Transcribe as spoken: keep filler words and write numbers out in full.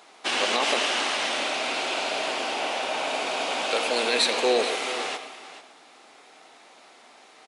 But nothing. Definitely nice and cool.